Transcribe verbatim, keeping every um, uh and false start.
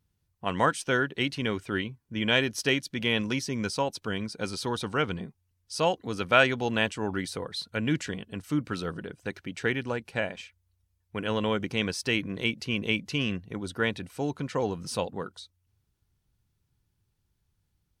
On March third, eighteen oh three, the United States began leasing the salt springs as a source of revenue. Salt was a valuable natural resource, a nutrient and food preservative that could be traded like cash. When Illinois became a state in eighteen eighteen, it was granted full control of the salt works.